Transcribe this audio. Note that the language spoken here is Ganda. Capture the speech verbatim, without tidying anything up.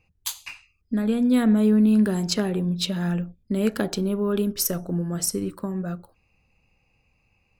Nalya nnyo amayuuni nga nkyali mu kyalo naye kati ne bw'olimpisa ku mumwa sirikombako.